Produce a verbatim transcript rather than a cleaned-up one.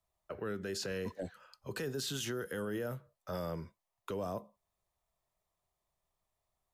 where they say, okay, okay this is your area. Um, go out.